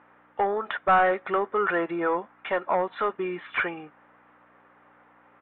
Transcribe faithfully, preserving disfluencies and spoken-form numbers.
owned by Global Radio, can also be streamed.